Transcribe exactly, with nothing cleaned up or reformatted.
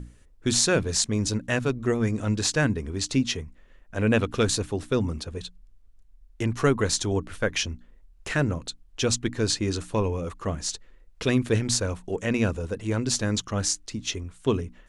whose service means an ever-growing understanding of his teaching and an ever-closer fulfillment of it. In progress toward perfection, cannot, just because he is a follower of Christ, claim for himself or any other that he understands Christ's teaching fully